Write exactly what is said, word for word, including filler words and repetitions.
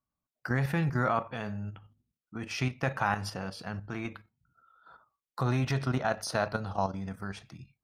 Griffin grew up in Wichita, Kansas and played collegiately at Seton Hall University.